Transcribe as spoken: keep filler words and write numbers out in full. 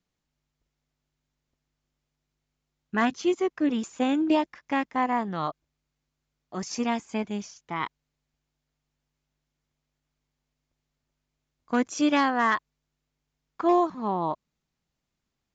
まちづくり戦略課からのお知らせでした。こちらは広報